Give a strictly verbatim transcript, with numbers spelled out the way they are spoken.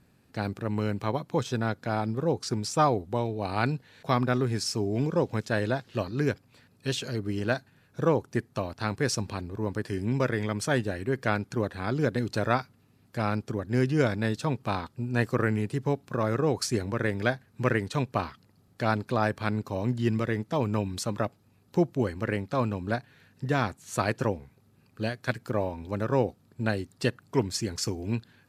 การประเมินภาวะโภชนาการโรคซึมเศร้าเบาหวานความดันโลหิตสูงโรคหัวใจและหลอดเลือด เอช ไอ วี และโรคติดต่อทางเพศสัมพันธ์รวมไปถึงมะเร็งลำไส้ใหญ่ด้วยการตรวจหาเลือดในอุจจาระการตรวจเนื้อเยื่อในช่องปากในกรณีที่พบรอยโรคเสี่ยงมะเร็งและมะเร็งช่องปากการกลายพันธุ์ของยีนมะเร็งเต้านมสำหรับผู้ป่วยมะเร็งเต้านมและญาติสายตรงและคัดกรองวัณโรคในเจ็ดกลุ่มเสี่ยงสูง